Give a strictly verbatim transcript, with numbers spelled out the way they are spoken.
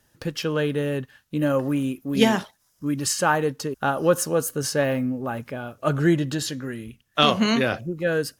capitulated. You know, we we yeah. we decided to uh, what's what's the saying, like uh, agree to disagree. Oh mm-hmm. yeah. He goes,